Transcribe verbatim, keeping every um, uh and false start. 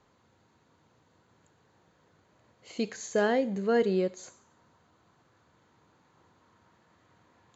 фиксай дворец